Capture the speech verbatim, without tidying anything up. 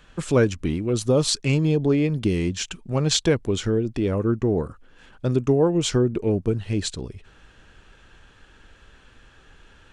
Fledgeby was thus amiably engaged when a step was heard at the outer door, and the door was heard to open hastily.